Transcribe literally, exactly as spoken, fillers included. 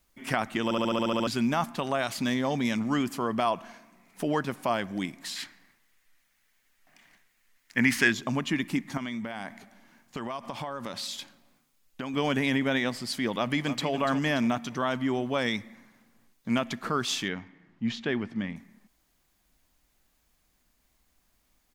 calculate is enough to last Naomi and Ruth for about four to five weeks. And he says, I want you to keep coming back throughout the harvest. Don't go into anybody else's field. I've even I've told even our told men not to drive you away and not to curse you. You stay with me.